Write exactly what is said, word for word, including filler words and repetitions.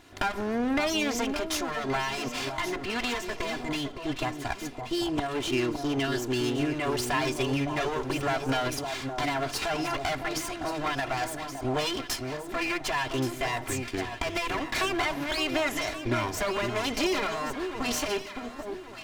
amazing couture line, and the beauty is with Anthony, he gets us. He knows you, he knows me, you know sizing, you know what we love most, and I will tell you, every single one of us, wait for your jogging sets, and they don't come every visit. No. So when they do, we say,